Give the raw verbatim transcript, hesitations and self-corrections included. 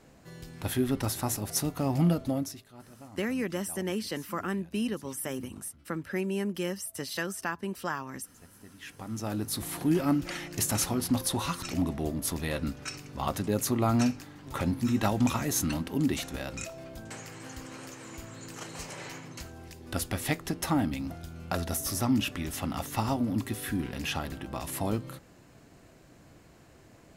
Dafür wird das Fass auf ca. hundertneunzig Grad erwärmt. They're your destination for unbeatable savings. From premium gifts to show-stopping flowers. Setzt er die Spannseile zu früh an, ist das Holz noch zu hart, um gebogen zu werden. Wartet er zu lange, könnten die Dauben reißen und undicht werden. Das perfekte Timing, also das Zusammenspiel von Erfahrung und Gefühl, entscheidet über Erfolg